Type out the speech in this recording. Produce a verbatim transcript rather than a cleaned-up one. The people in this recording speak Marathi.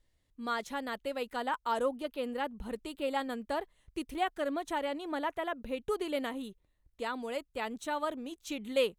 माझ्या नातेवाईकाला आरोग्य केंद्रात भरती केल्यानंतर तिथल्या कर्मचाऱ्यांनी मला त्याला भेटू दिले नाही, त्यामुळे त्यांच्यावर मी चिडले.